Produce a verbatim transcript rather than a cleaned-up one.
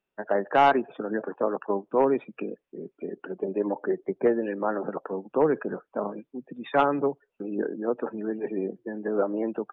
Calcar y que se lo había prestado a los productores y que este, pretendemos que, que queden en manos de los productores que los estaban utilizando y, y otros niveles de, de endeudamiento